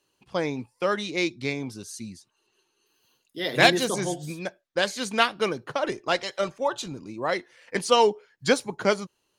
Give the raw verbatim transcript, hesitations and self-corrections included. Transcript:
playing thirty-eight games a season. Yeah, that just is whole... not, that's just not gonna cut it. Like, unfortunately, right? And so just because of